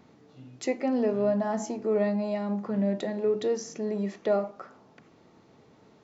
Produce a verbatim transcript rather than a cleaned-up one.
Chicken Liver Nasi Goreng Ayam Kunyit and Lotus Leaf Duck